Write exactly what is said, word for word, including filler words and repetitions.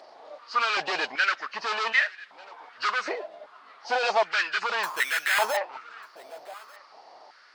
su ne la déedéet nga ne ko quitté les lieux jóge fi su ne dafa bañ dafa résister nga gazé